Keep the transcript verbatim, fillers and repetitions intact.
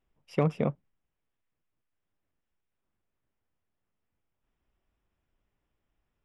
行行，